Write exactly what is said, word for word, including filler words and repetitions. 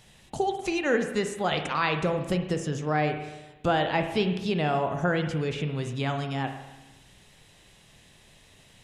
Cold Feet is this, like, I don't think this is right. But I think, you know, her intuition was yelling at